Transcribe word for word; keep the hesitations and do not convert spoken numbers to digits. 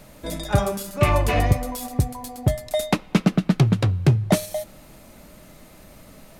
I'm going.